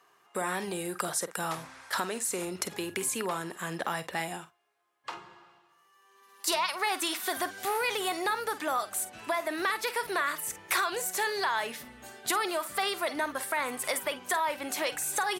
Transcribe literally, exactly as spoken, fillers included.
Brand new Gossip Girl, coming soon to B B C One and iPlayer. Get ready for the brilliant number blocks, where the magic of maths comes to life. Join your favourite number friends as they dive into exciting